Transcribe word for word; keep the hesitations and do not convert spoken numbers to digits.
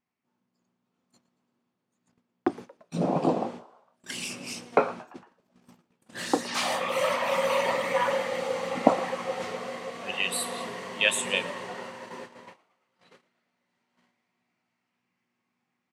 which is yesterday.